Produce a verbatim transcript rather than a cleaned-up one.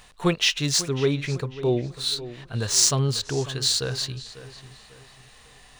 Quenched is the raging of bulls, and the sun's daughter Circe.